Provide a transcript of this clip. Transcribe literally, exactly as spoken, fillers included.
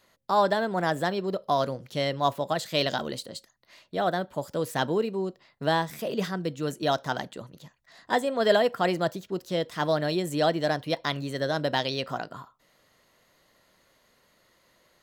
آدم منظمی بود و آروم که موافقاش خیلی قبولش داشتن. یه آدم پخته و صبوری بود و خیلی هم به جزئیات توجه میکرد. از این مدل‌های کاریزماتیک بود که توانایی زیادی دارن توی انگیزه دادن به بقیه کاراگاه‌ها.